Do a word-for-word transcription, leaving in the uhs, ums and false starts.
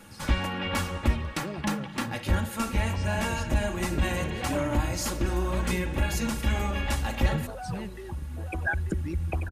I can't forget that day we met. Your eyes so blue, me pressing through. I can't forget.